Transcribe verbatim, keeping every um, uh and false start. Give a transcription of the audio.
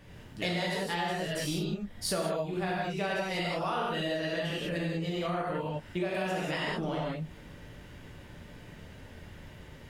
Yeah. And that's just as a team. So you have these guys, and a lot of them, as I mentioned in, in the article, you got guys like Matt Loyne.